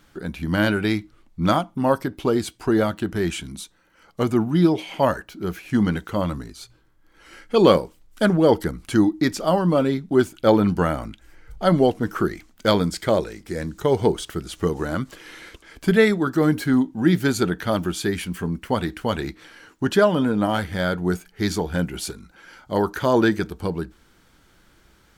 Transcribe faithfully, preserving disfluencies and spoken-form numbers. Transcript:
and humanity, not marketplace preoccupations, are the real heart of human economies. Hello, and welcome to It's Our Money with Ellen Brown. I'm Walt McCree, Ellen's colleague and co-host for this program. Today we're going to revisit a conversation from twenty twenty, which Ellen and I had with Hazel Henderson, our colleague at the Public